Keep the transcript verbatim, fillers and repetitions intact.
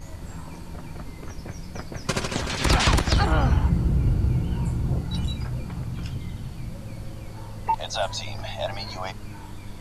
Heads up, team. Enemy U A V.